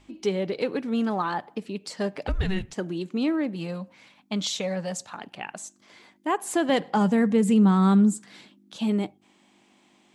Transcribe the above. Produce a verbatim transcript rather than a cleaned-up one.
did, it would mean a lot if you took a minute to leave me a review and share this podcast. That's so that other busy moms can